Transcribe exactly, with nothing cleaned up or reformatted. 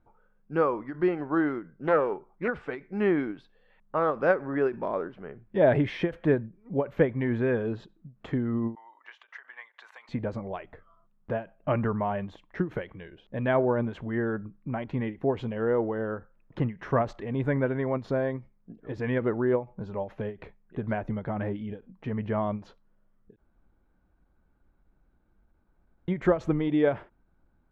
No, you're being rude. No, you're fake news. I don't know, that really bothers me. Yeah, he shifted what fake news is to just attributing it to things he doesn't like. That undermines true fake news. And now we're in this weird nineteen eighty-four scenario where can you trust anything that anyone's saying? Is any of it real? Is it all fake? Did Matthew McConaughey eat at Jimmy John's? You trust the media?